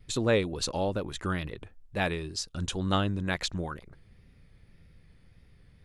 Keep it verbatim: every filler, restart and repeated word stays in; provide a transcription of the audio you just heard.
Delay was all that was granted, that is, until nine the next morning.